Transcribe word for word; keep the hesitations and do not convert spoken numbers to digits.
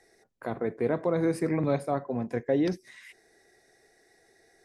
carretera, por así decirlo, no estaba como entre calles.